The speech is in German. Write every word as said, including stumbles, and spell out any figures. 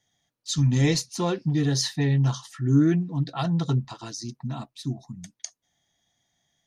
Zunächst sollten wir das Fell nach Flöhen und anderen Parasiten absuchen.